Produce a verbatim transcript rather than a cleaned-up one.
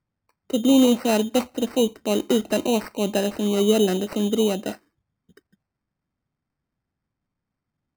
Det blir nog så här bättre fotboll utan åskådare som gör gällande sin vrede.